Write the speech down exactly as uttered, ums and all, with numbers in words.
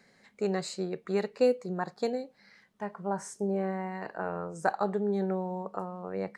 ty naší Pírky, ty Martiny, tak vlastně za odměnu, jak